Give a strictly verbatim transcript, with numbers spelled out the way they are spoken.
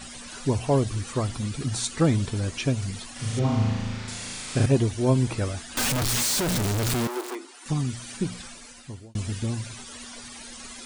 were horribly frightened and strained to their chains. The head of one killer must certainly have been within five feet of one of the dogs.